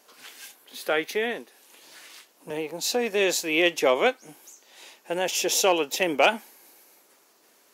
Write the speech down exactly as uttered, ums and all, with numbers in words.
stay tuned. Now you can see there's the edge of it, and that's just solid timber.